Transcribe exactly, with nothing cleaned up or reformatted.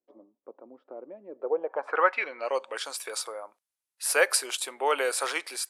потому что армяне довольно консервативный народ в большинстве своем. Секс, и уж тем более сожительство